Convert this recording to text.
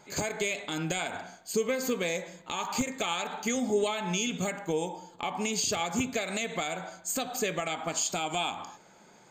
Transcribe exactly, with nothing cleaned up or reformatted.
घर के अंदर सुबह सुबह आखिरकार क्यों हुआ नील भट्ट को अपनी शादी करने पर सबसे बड़ा पछतावा।